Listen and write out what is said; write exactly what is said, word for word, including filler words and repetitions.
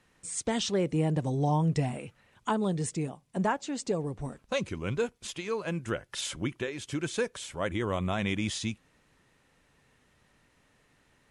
especially at the end of a long day. I'm Linda Steele, and that's your Steele Report. Thank you, Linda. Steele and Drex, weekdays two to six, right here on nine eighty C.